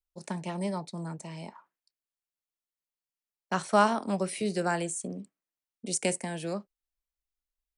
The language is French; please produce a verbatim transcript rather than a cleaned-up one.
pour t'incarner dans ton intérieur. Parfois, on refuse de voir les signes, jusqu'à ce qu'un jour,